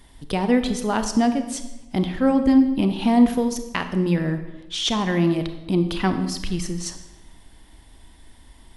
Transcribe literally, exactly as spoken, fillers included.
He gathered his last nuggets and hurled them in handfuls at the mirror, shattering it in countless pieces.